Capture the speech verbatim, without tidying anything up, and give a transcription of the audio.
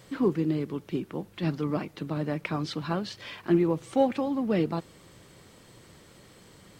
who've enabled people to have the right to buy their council house, and we were fought all the way by